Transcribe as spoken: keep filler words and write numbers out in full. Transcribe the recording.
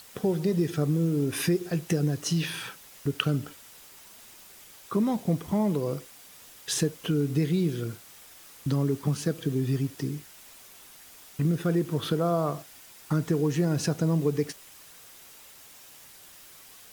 provenaient des fameux faits alternatifs de Trump. Comment comprendre cette dérive dans le concept de vérité? Il me fallait pour cela interroger un certain nombre d'experts